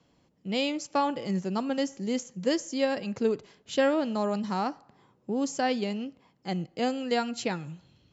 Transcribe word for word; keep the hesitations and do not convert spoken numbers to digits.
names found in the nominees' list this year include Cheryl Noronha Wu Tsai Yen and Ng Liang Chiang